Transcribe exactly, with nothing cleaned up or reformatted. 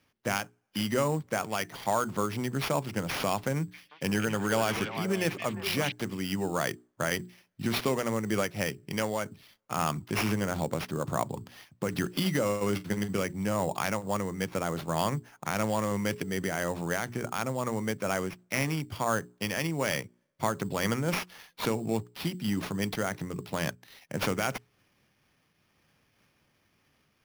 that ego, that like hard version of yourself is going to soften, and you're going to realize that even if objectively you were right, right, you're still going to want to be like, hey, you know what, um, this isn't going to help us through our problem. But your ego is going to be like, no, I don't want to admit that I was wrong. I don't want to admit that maybe I overreacted. I don't want to admit that I was any part, in any way, part to blame in this. So it will keep you from interacting with the plant. And so that's